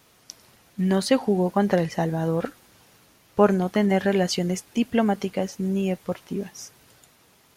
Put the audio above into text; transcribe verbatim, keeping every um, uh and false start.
No se jugó contra El Salvador por no tener relaciones diplomáticas ni deportivas.